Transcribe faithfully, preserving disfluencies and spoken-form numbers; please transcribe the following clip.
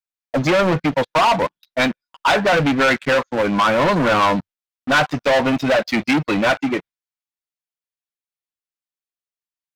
and dealing with people's problems. And I've got to be very careful in my own realm not to delve into that too deeply, not to get